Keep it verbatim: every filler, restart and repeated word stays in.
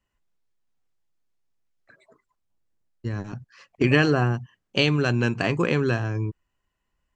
Dạ. Thực ra là em là nền tảng của em là